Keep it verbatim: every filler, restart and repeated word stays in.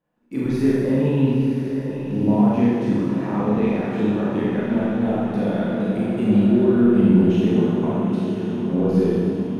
Was there any logic to how they actually parked their car? Not not, uh, like, in in the order in which they were parked? Was it